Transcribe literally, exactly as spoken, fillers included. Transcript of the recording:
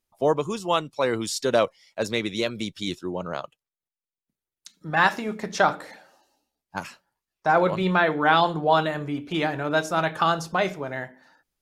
four, but who's one player who stood out as maybe the M V P through one round? Matthew Tkachuk. Ah, that would one. be my round one M V P. I know that's not a Conn Smythe winner,